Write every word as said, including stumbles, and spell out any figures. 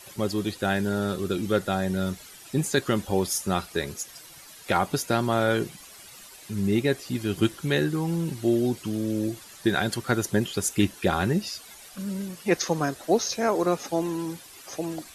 mal so durch deine oder über deine Instagram-Posts nachdenkst, gab es da mal negative Rückmeldungen, wo du den Eindruck hattest, Mensch, das geht gar nicht? Jetzt von meinem Post her oder vom, vom